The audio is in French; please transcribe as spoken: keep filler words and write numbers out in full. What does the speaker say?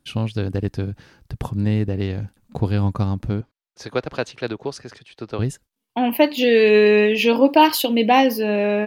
change de, d'aller te, te promener, d'aller euh, courir encore un peu. C'est quoi ta pratique là de course ? Qu'est-ce que tu t'autorises ? En fait, je, je repars sur mes bases euh,